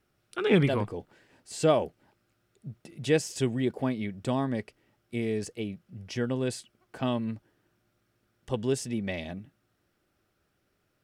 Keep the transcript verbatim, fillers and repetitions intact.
I think it'd be That'd cool. Be cool. So, d- just to reacquaint you, Dharmic is a journalist come publicity man